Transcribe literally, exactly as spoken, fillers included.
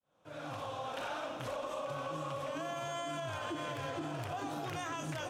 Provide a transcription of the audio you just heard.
خونه حضرت